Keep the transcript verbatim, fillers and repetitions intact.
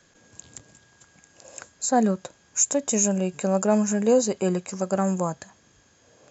салют что тяжелее килограмм железа или килограмм ваты